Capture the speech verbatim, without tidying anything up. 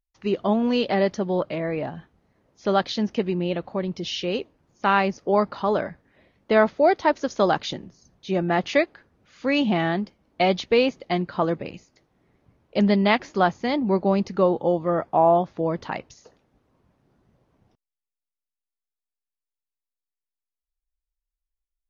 the only editable area. Selections can be made according to shape, size, or color. There are four types of selections: geometric, freehand, edge-based, and color-based. In the next lesson, we're going to go over all four types.